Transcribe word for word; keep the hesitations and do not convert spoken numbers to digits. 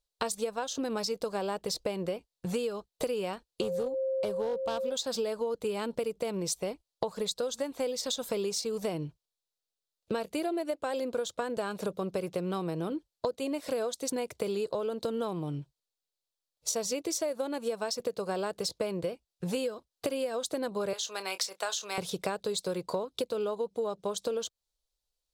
Ας διαβάσουμε μαζί το Γαλάτες πέντε, δύο, τρία, «Ιδού, εγώ ο Παύλος σας λέγω ότι εάν περιτέμνηστε, ο Χριστός δεν θέλει σας ωφελήσει ουδέν. Μαρτύρομαι δε πάλιν προς πάντα άνθρωπον περιτεμνόμενων, ότι είναι χρεός της να εκτελεί όλων των νόμων». Σας ζήτησα εδώ να διαβάσετε το Γαλάτες πέντε, δύο, τρία ώστε να μπορέσουμε να εξετάσουμε αρχικά το ιστορικό και το λόγο που ο Απόστολος